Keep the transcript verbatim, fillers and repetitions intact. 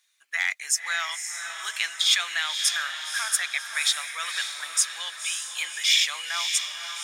that as well. Look in the show notes. Her contact information, relevant links will be in the show notes.